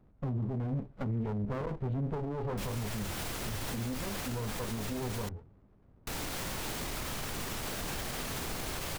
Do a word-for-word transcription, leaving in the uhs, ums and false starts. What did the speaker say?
El document ambiental presenta dues alternatives, l'escollida i l'alternativa zero.